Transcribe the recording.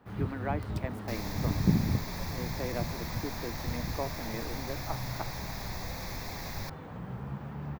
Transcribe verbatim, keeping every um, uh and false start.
Human Rights Campaign som säger att Västeuropeiska gemenskapen är under attack.